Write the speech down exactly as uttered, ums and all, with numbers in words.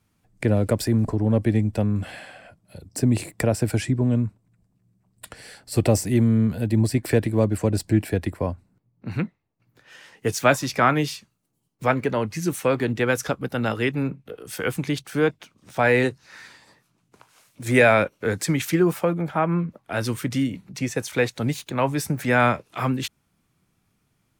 Genau, gab es eben Corona-bedingt dann äh, ziemlich krasse Verschiebungen, sodass eben äh, die Musik fertig war, bevor das Bild fertig war. Mhm. Jetzt weiß ich gar nicht, wann genau diese Folge, in der wir jetzt gerade miteinander reden, äh, veröffentlicht wird, weil wir äh, ziemlich viele Folgen haben. Also für die, die es jetzt vielleicht noch nicht genau wissen, wir haben nicht